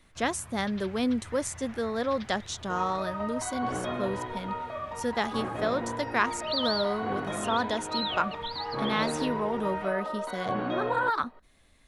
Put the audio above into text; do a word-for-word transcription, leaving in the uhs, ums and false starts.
Just then, the wind twisted the little Dutch doll and loosened his clothespin, so that he fell to the grass below with a sawdusty bump, and as he rolled over, he said, "Mama!"